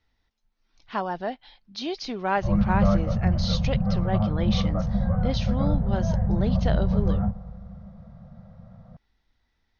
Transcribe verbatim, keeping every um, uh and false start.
However, due to rising prices and stricter regulations, this rule was later overlooked.